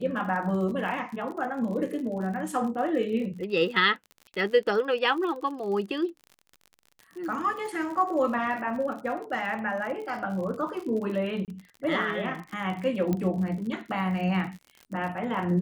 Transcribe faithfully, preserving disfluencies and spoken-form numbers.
Chứ mà bà vừa mới rải hạt giống ra nó ngửi được cái mùi là nó xông tới liền. Vậy hả? Trời, tôi tưởng đâu giống nó không có mùi chứ. Có chứ sao không có mùi, bà bà mua hạt giống bà bà lấy ra bà ngửi có cái mùi liền. Với lại á, à cái vụ chuột này tôi nhắc bà nè, bà phải làm